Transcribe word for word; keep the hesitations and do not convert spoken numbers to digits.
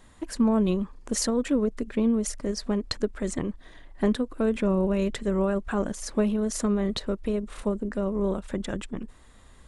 Next morning, the soldier with the green whiskers went to the prison and took Ojo away to the royal palace, where he was summoned to appear before the girl ruler for judgment.